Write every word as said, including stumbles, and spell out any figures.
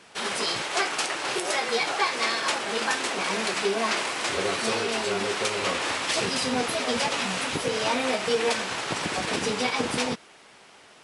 最近是我最近在看这些，安尼就对啦，真正爱注意。